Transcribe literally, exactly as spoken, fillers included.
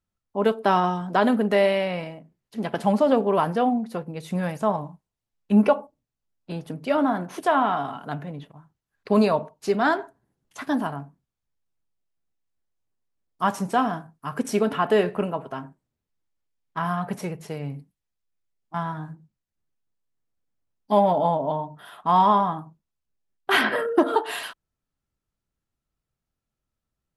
어렵다. 나는 근데 좀 약간 정서적으로 안정적인 게 중요해서 인격이 좀 뛰어난 후자 남편이 좋아. 돈이 없지만 착한 사람. 아, 진짜? 아, 그치. 이건 다들 그런가 보다. 아, 그치, 그치. 아, 어, 어, 어. 아,